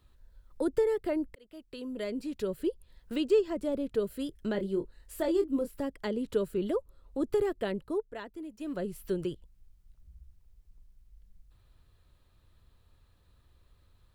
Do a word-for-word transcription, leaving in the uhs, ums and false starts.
Uttarakhand cricket team Ranji trophy, Vijay Hazare trophy మరియు సయ్యద్ ముస్తాక్ అలీ ట్రోఫీల్లో ఉత్తరాఖండ్కు ప్రాతినిధ్యం వహిస్తుంది.